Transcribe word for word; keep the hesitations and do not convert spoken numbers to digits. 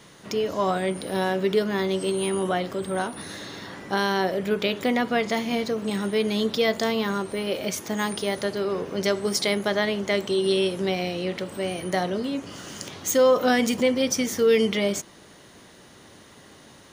और वीडियो बनाने के लिए मोबाइल को थोड़ा रोटेट करना पड़ता है, तो यहाँ पे नहीं किया था, यहाँ पे इस तरह किया था। तो जब उस टाइम पता नहीं था कि ये मैं यूट्यूब पे डालूँगी। सो so, जितने भी अच्छी सूट ड्रेस